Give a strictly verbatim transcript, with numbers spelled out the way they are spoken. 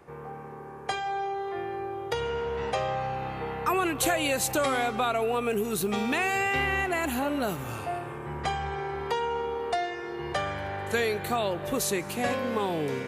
I want to tell you a story about a woman who's mad at her lover. Thing called Pussycat Moan.